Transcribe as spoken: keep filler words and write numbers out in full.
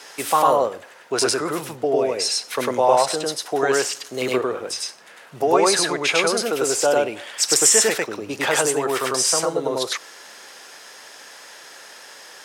He followed was a group of boys from Boston's poorest neighborhoods. Boys who were chosen for the study specifically because they were from some of the most